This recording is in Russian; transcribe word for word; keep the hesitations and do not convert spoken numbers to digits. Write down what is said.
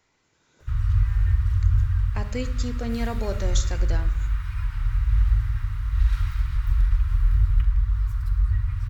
А ты типа не работаешь тогда